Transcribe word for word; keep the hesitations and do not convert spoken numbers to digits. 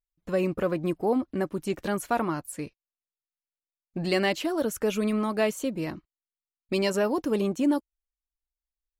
твоим проводником на пути к трансформации. Для начала расскажу немного о себе. Меня зовут Валентина.